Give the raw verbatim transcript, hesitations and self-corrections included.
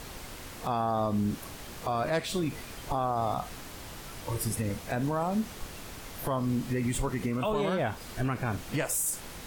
um, uh, actually, uh, what's his name? Emran from they used to work at Game Informer. Oh yeah, yeah, Emran Khan. Yes.